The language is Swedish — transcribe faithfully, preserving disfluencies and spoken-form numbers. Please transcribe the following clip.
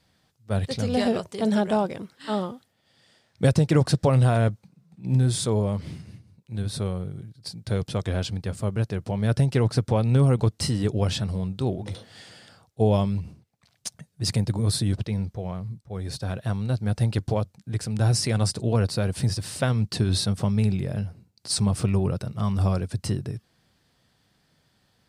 Verkligen. Det det den här dagen. Ja. Men jag tänker också på den här, nu så, nu så tar jag upp saker här som inte jag förberett er på, men jag tänker också på att nu har det gått tio år sedan hon dog. Och um, vi ska inte gå så djupt in på, på just det här ämnet, men jag tänker på att liksom det här senaste året så är det, finns det fem tusen familjer som har förlorat en anhörig för tidigt.